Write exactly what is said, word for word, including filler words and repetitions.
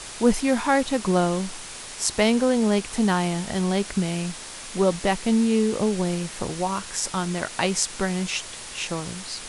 With your heart aglow, spangling Lake Tenaya and Lake May will beckon you away for walks on their ice-burnished shores.